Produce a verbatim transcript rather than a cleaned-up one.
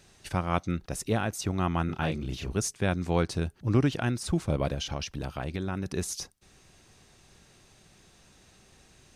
verraten, dass er als junger Mann eigentlich Jurist werden wollte und nur durch einen Zufall bei der Schauspielerei gelandet ist.